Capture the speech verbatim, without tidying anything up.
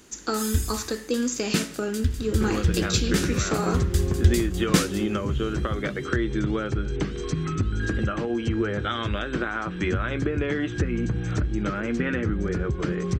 Um, of the things that happen, you might actually prefer. This is Georgia, you know, Georgia probably got the craziest weather in the whole U S I don't know, that's just how I feel. I ain't been to every state, you know, I ain't been everywhere, but